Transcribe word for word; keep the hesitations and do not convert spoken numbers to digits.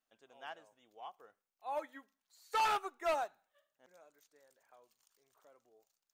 And then oh, that no. is the Whopper. Oh, you son of a gun! You don't understand how incredible